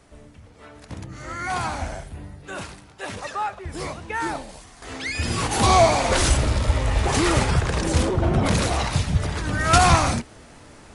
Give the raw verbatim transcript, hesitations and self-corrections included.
Above you! Look out!